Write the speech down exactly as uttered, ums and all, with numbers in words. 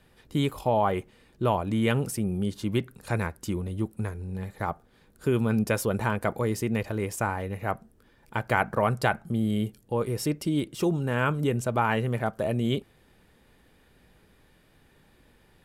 ที่คอยหล่อเลี้ยงสิ่งมีชีวิตขนาดจิ๋วในยุคนั้นนะครับคือมันจะสวนทางกับโอเอซิสในทะเลทรายนะครับอากาศร้อนจัดมีโอเอซิสที่ชุ่มน้ำเย็นสบายใช่ไหมครับแต่อันนี้